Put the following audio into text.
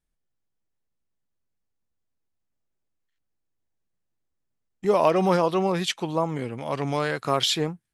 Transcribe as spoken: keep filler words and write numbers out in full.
Yo, aroma aroma hiç kullanmıyorum. Aromaya karşıyım.